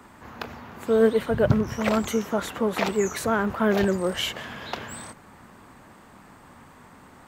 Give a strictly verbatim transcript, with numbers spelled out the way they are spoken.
for if I got if I want to fast pause the video, because I am kind of in a rush.